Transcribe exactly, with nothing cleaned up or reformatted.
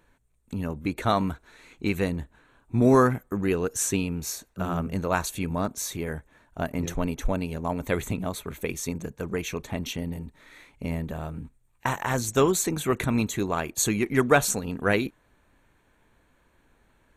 you know, become even more real, it seems, um, mm-hmm. in the last few months here uh, in yeah. twenty twenty, along with everything else we're facing, the, the racial tension and, and um, as those things were coming to light. So you're, you're wrestling, right?